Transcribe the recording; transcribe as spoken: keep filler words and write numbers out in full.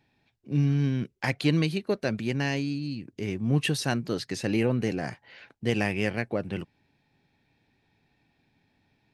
Mm, aquí en México también hay, eh, muchos santos que salieron de la de la guerra cuando el